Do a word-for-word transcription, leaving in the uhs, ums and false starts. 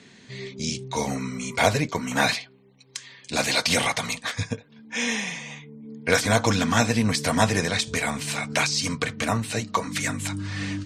y con mi padre y con mi madre. La de la tierra también. Relacionada con la madre, nuestra madre de la esperanza. Da siempre esperanza y confianza.